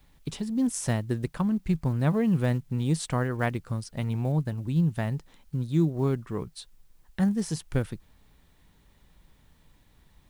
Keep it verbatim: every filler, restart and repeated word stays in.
It has been said that the common people never invent new starter radicals any more than we invent new word roots. And this is perfect.